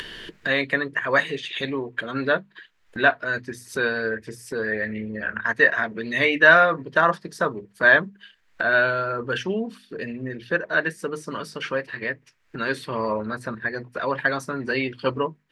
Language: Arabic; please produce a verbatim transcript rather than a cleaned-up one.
ايا كان انت وحش حلو الكلام ده، لا تس تس يعني هت... بالنهائي ده بتعرف تكسبه، فاهم؟ أه بشوف ان الفرقه لسه بس ناقصها شويه حاجات. ناقصها مثلا حاجات، اول حاجه مثلا زي الخبره.